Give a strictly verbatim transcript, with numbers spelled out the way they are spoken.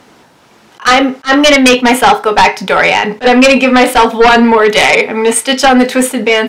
I'm, I'm going to make myself go back to Dorian, but I'm going to give myself one more day. I'm going to stitch on the twisted band